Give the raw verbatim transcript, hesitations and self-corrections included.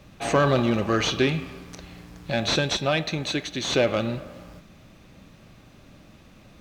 Furman University, and since nineteen sixty-seven